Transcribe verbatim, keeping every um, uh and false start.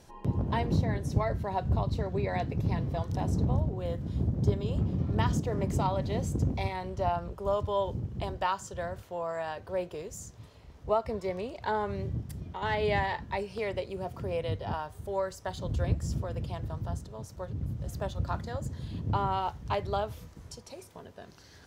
I'm Sharon Swart for Hub Culture. We are at the Cannes Film Festival with Demi, master mixologist and um, global ambassador for uh, Grey Goose. Welcome, Demi. Um, I, uh, I hear that you have created uh, four special drinks for the Cannes Film Festival, sport, special cocktails. Uh, I'd love to taste one of them.